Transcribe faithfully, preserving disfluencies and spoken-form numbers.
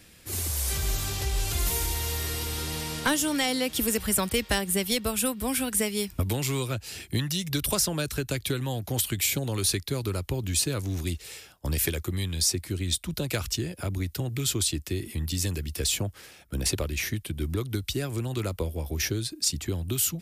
Un journal qui vous est présenté par Xavier Borgeaud. Bonjour Xavier. Bonjour. Une digue de trois cents mètres est actuellement en construction dans le secteur de la Porte du Cé à Vouvry. En effet, la commune sécurise tout un quartier abritant deux sociétés et une dizaine d'habitations menacées par des chutes de blocs de pierre venant de la paroi rocheuse située en dessous